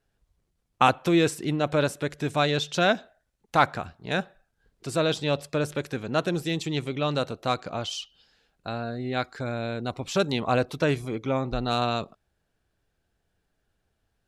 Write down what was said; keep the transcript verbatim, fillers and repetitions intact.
A tu jest inna perspektywa jeszcze, taka, nie? To zależnie od perspektywy. Na tym zdjęciu nie wygląda to tak aż e, jak e, na poprzednim, ale tutaj wygląda na